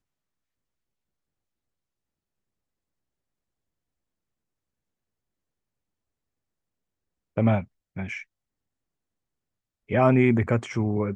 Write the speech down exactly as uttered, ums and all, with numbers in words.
تمام. ماشي. يعني بيكاتشو